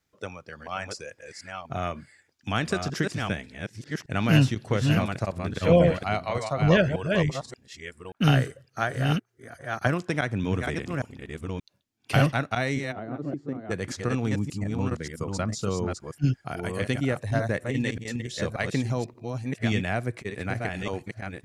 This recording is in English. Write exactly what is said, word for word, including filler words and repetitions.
them what their mindset is now. Um, mindset's uh, a tricky thing, and I'm gonna ask you a question. I'm gonna talk about the show. I always talk about motivation. I, I, I, I don't think I can motivate anyone. I, I, I, I honestly think that externally we can motivate folks. I'm so, I, I think you have to have that innate in yourself. I can help be an advocate, and I can help kind of